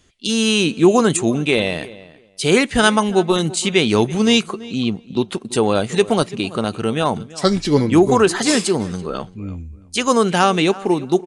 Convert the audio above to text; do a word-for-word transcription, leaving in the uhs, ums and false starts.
이 요거는 좋은 게 제일 편한 방법은 집에 여분의 이 노트 저 뭐야 휴대폰 같은 게 있거나 그러면 사진 찍어 놓는 요거를 거? 사진을 찍어 놓는 거예요. 음. 찍어 놓은 다음에 옆으로 놓,